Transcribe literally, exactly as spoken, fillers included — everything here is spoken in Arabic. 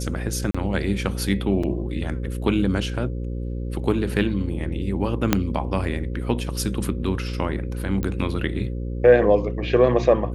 بس باحس إن هو إيه، شخصيته يعني في كل مشهد، في كل فيلم يعني إيه، واخدة من بعضها، يعني بيحُط شخصيته في الدور شوية، أنت فاهم وجهة نظري إيه؟ فاهم قصدك، مش شبه مسمّى.